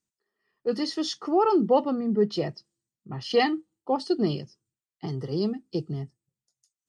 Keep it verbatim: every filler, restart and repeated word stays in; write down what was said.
It is ferskuorrend boppe myn budzjet, mar sjen kostet neat en dreame ek net.